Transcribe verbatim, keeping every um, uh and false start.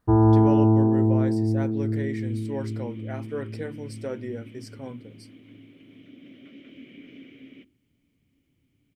The developer revised his application source code after a careful study of its contents.